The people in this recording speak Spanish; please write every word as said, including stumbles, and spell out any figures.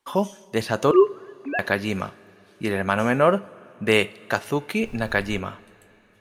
hijo de Satoru Nakajima y el hermano menor de Kazuki Nakajima.